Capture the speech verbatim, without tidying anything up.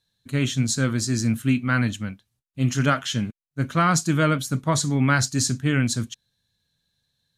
Communication Services in Fleet Management. Introduction. The class develops the possible mass disappearance of